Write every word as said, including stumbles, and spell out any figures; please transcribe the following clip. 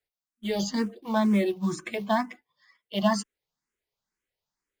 Josep Manel Busquetak eraso